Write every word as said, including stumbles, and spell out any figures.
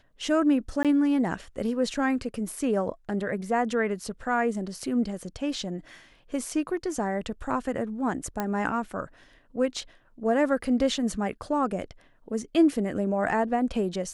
showed me plainly enough that he was trying to conceal, under exaggerated surprise and assumed hesitation, his secret desire to profit at once by my offer, which, whatever conditions might clog it, was infinitely more advantageous